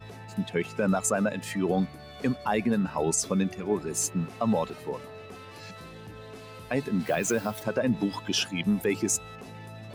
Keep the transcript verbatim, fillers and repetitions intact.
dessen Töchter nach seiner Entführung im eigenen Haus von den Terroristen ermordet wurden. In Geiselhaft hat er ein Buch geschrieben, welches